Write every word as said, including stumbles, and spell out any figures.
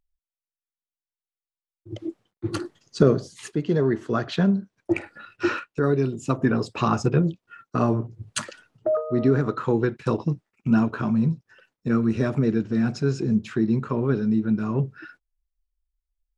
So speaking of reflection, throw it in something else positive. Um, we do have a COVID pill now coming. You know, we have made advances in treating COVID, and even though